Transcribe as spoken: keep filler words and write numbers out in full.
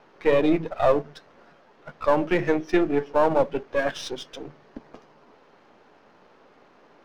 carried out a comprehensive reform of the tax system.